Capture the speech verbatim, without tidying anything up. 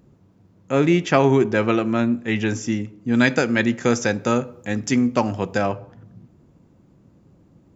Early Childhood Development Agency United Medicare Centre and Jin Dong Hotel